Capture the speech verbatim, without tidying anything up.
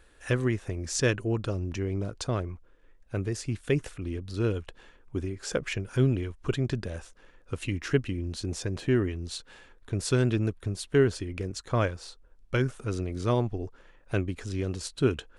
everything said or done during that time, and this he faithfully observed, with the exception only of putting to death a few tribunes and centurions concerned in the conspiracy against Caius, both as an example and because he understood